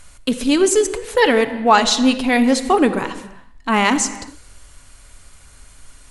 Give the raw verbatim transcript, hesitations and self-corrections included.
"If he was his Confederate, why should he carry his phonograph?" I asked.